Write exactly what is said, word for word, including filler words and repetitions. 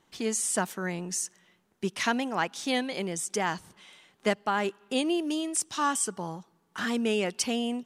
his sufferings, becoming like him in his death, that by any means possible I may attain